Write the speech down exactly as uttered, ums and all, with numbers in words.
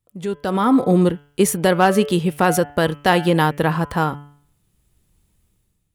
جو تمام عمر اس دروازے کی حفاظت پر تعینات رہا تھا۔